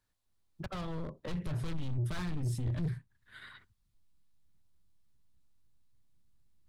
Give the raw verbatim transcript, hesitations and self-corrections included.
No, esta fue mi infancia.